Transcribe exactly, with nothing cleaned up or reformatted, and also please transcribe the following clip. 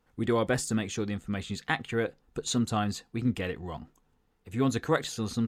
We do our best to make sure the information is accurate, but sometimes we can get it wrong. If you want to correct us on something,